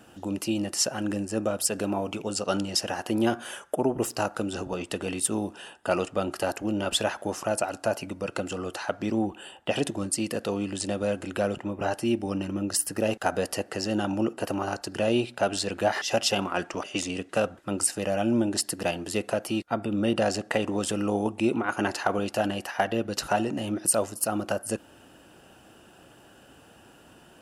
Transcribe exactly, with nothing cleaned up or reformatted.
قمتي نتسأن جنزباب سجماو دي أزغني سرعتنيا قروب رفتها كم زهبوا يتجلسوا كالوت بانكتات ونا بسرح كوفرات عرتات يجبر كم زلوا تحبروا دحرت قنصيت أتويل زنبر قلقالوت مبرهتي بون المنجز تجراي كابت كزنا ملك كتمات تجراي كاب زرقاح شرشة معلتو حيزي ركب منجز فيرالن منجز تجراين بزيكاتي عب ميدا زكايد وزلوا وجي مع خنات حبريتان يتحدى بتخالن أي محصاو في السامتات زك